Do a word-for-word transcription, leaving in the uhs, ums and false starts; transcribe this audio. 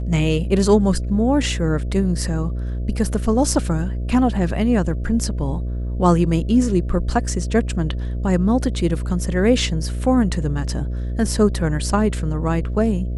Nay, it is almost more sure of doing so, because the philosopher cannot have any other principle, while he may easily perplex his judgment by a multitude of considerations foreign to the matter, and so turn aside from the right way.